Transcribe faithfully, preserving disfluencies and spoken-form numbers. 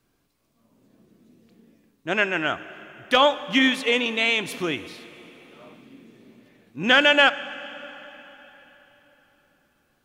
No, no, no, no. Don't use any names, please. No, no, no.